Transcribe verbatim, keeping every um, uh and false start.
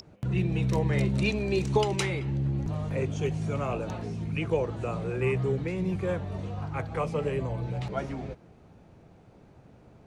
Dimmi com'è, dimmi com'è. È eccezionale, ricorda le domeniche a casa delle nonne.